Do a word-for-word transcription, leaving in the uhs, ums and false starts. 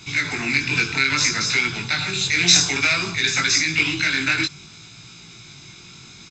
Con aumento de pruebas y rastreo de contagios, hemos acordado el establecimiento de un calendario